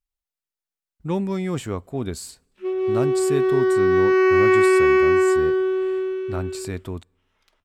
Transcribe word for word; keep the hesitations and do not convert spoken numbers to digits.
論文用紙はこうです。難治性疼痛のななじゅっさい男性。難治性疼痛